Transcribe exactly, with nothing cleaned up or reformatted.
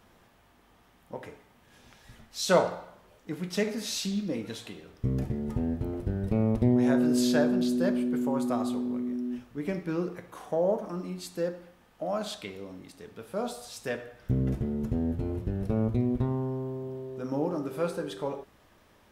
Okay, so if we take the C major scale, we have the seven steps before it starts over again. We can build a chord on each step or a scale on each step. The first step, the mode on the first step is called